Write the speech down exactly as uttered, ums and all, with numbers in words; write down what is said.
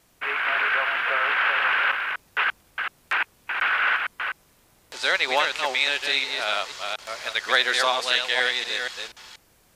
Is there any one community um, uh, in the greater Salt Lake area that